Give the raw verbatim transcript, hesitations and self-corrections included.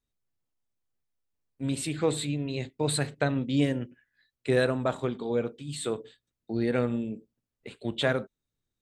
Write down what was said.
Mis hijos y mi esposa están bien, quedaron bajo el cobertizo, pudieron escuchar